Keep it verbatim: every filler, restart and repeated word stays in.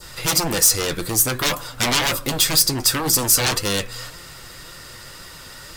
hidden this here because they've got a lot of interesting tools inside here